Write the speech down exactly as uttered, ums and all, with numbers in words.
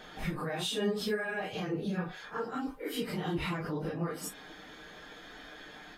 progression, Kira, and, you know, I, I wonder if you can unpack a little bit more.